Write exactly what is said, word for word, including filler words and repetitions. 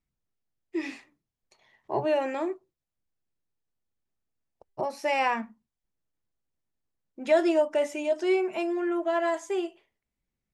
Obvio, ¿no? O sea, yo digo que si yo estoy en, en un lugar así,